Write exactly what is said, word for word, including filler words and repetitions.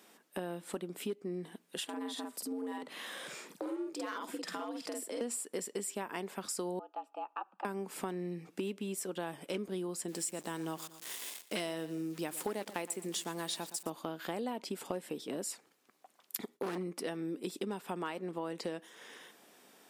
äh, vor dem vierten Schwangerschaftsmonat. Und ja, auch wie traurig das ist. Es ist ja einfach so, dass der Abgang von Babys oder Embryos sind es ja dann noch ähm, ja, vor der dreizehnten Schwangerschaftswoche relativ häufig ist. Und ähm, ich immer vermeiden wollte,